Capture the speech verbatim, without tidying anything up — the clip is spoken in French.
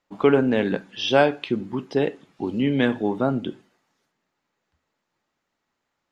Colonel Jacques Boutet au numéro vingt-deux